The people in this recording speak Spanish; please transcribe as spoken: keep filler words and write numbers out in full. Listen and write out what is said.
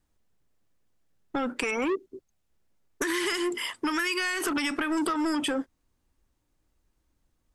Ok. No me digas eso, que yo pregunto mucho.